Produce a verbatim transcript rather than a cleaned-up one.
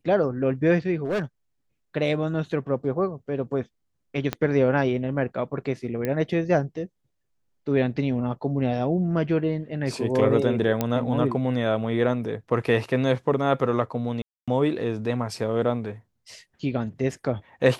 Claro, LOL vio eso y dijo, bueno, creemos nuestro propio juego, pero pues ellos perdieron ahí en el mercado porque si lo hubieran hecho desde antes, tuvieran tenido una comunidad aún mayor en, en el Sí, juego claro, de, tendrían una, de una móvil. comunidad muy grande, porque es que no es por nada, pero la comunidad móvil es demasiado grande. Gigantesca. Es